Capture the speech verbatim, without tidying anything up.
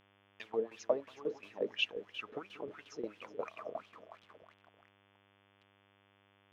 Es wurden zwei Größen hergestellt, für fünf und für zehn Euro.